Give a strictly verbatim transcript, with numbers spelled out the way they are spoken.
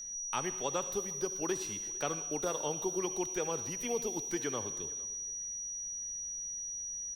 আমি পদার্থবিদ্যা পড়েছি, কারণ ওটার অঙ্কগুলো করতে আমার রীতিমতো উত্তেজনা হতো।